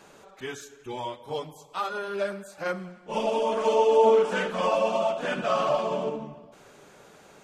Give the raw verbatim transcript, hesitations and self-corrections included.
Gehst durch uns allens Hemm, o rote Gott im Daum.